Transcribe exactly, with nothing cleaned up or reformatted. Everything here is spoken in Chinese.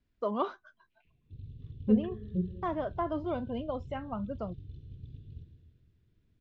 懂了，肯定大个大多数人肯定都向往这种